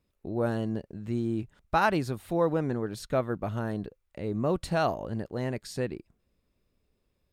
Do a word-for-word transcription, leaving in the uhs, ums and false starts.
when the bodies of four women were discovered behind a motel in Atlantic City.